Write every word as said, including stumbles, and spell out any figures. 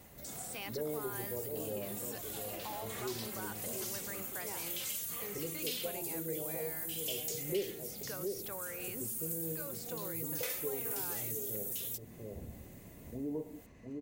Santa Claus is all ruffled up and delivering presents. There's figgy pudding everywhere. There's ghost stories. Ghost stories and sleigh rides.